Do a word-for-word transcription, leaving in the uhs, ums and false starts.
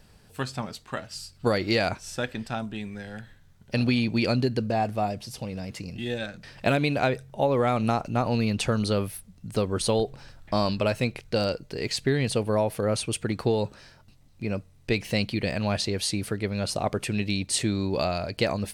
First time was press. Right, yeah. Second time being there. And we, we undid the bad vibes of twenty nineteen. Yeah. And I mean, I all around, not not only in terms of the result, um, but I think the the experience overall for us was pretty cool. You know, big thank you to N Y C F C for giving us the opportunity to uh, get on the